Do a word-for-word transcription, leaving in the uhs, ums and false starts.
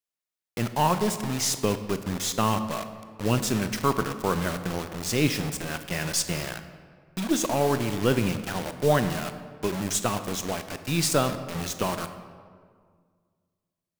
In August, we spoke with Mustafa, once an interpreter for American organizations in Afghanistan. He was already living in California, but Mustafa's wife Hadisa and his daughter